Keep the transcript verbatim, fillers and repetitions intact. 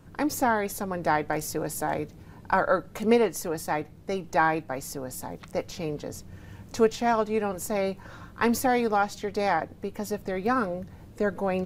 I'm sorry someone died by suicide or, or committed suicide. They died by suicide. That changes. To a child, you don't say, I'm sorry you lost your dad, because if they're young, they're going